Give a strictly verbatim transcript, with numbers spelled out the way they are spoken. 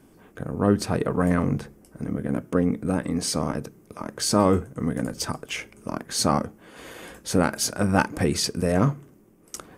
going to rotate around, and then we're going to bring that inside like so, and we're going to touch like so. So that's that piece there.